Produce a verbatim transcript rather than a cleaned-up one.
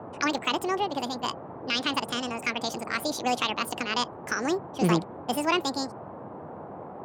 I want to give credit to Mildred because I think that nine times out of ten in those confrontations with Aussie, she really tried her best to come at it calmly. She was mm-hmm. like, this is what I'm thinking.